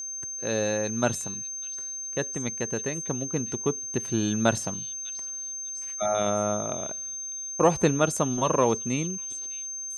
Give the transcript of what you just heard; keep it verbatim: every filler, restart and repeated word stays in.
آه، المرسم. كت من الكتتين كان ممكن تكت في المرسم. ف رحت المرسم مرة واتنين.